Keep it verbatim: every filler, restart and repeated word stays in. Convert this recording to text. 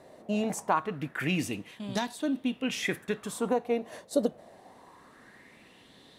yield started decreasing. Mm. That's when people shifted to sugarcane. So the